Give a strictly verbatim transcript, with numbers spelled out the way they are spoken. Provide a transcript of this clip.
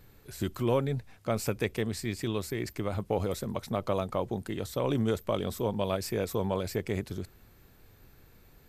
syklonin kanssa tekemisiä. Silloin se iski vähän pohjoisemmaksi Nakalan kaupunkiin, jossa oli myös paljon suomalaisia ja suomalaisia kehitysyhteisöjä.